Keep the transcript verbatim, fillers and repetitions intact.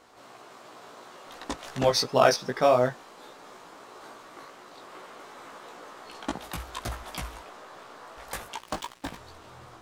More supplies for the car.